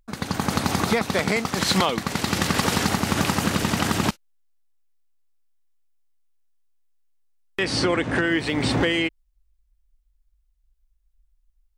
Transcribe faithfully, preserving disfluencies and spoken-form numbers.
Just a hint of smoke. This sort of cruising speed.